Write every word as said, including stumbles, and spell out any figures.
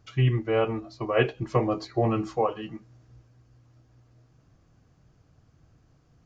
betrieben werden, soweit Informationen vorliegen.